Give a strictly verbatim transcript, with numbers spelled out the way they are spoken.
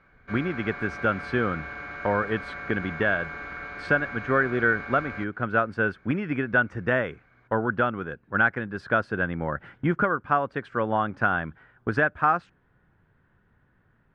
We need to get this done soon, or it's going to be dead. Senate Majority Leader Lemieux comes out and says, we need to get it done today, or we're done with it. We're not going to discuss it anymore. You've covered politics for a long time. Was that possible?